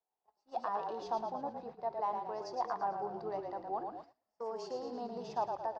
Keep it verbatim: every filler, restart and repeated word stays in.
আর এই সম্পূর্ণ ট্রিপটা প্ল্যান করেছে আমার বন্ধুর একটা বোন। তো সেই মেনলি সবটা